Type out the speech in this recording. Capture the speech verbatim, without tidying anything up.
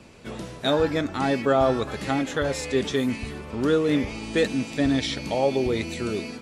Elegant eyebrow with the contrast stitching, really fit and finish all the way through.